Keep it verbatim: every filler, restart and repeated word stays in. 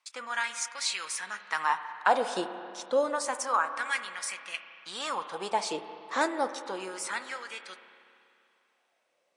してもらい少し収まったが、ある日祈祷の札を頭に乗せて家を飛び出し、藩の木という山陽でと